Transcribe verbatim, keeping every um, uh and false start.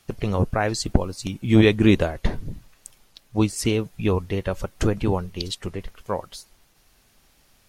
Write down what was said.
Accepting our privacy policy, you agree that we save your data for twenty-one days to detect frauds.